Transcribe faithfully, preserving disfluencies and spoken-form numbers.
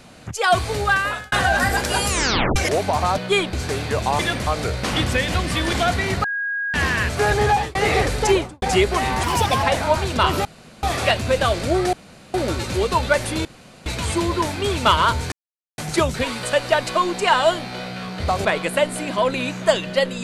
脚步啊！我把它一成一个阿汤的，一切东西为它密码。记住节目里出现的开播密码，赶快到五五五活动专区输入密码，就可以参加抽奖，当买个三 C 好礼等着你。